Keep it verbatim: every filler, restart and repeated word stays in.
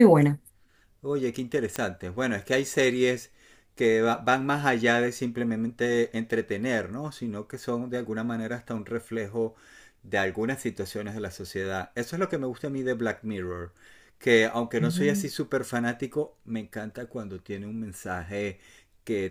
buena. Oye, qué interesante. Bueno, es que hay series que va- van más allá de simplemente entretener, ¿no? Sino que son de alguna manera hasta un reflejo de algunas situaciones de la sociedad. Eso es lo que me gusta a mí de Black Mirror, que aunque no soy Ujú. así súper fanático, me encanta cuando tiene un mensaje que